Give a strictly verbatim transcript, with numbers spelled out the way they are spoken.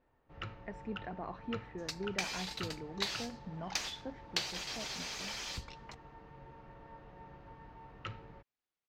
Es gibt aber auch hierfür weder archäologische noch schriftliche Zeugnisse.